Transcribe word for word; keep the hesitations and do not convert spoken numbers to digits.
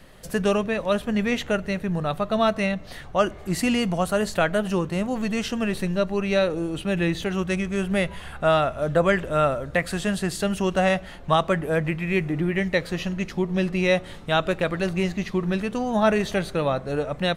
सस्ते दरों पे और इसमें निवेश करते हैं, फिर मुनाफा कमाते हैं। और इसीलिए बहुत सारे स्टार्टअप जो होते हैं वो विदेशों में, सिंगापुर या उसमें रजिस्टर्ड होते हैं, क्योंकि उसमें डबल टैक्सेशन सिस्टम्स होता है, वहाँ पर D T D dividend taxation की छूट मिलती है, यहाँ पर कैपिटल गेंस की छूट मिलती है, तो वो वहाँ रजिस्टर्स करवाते अपने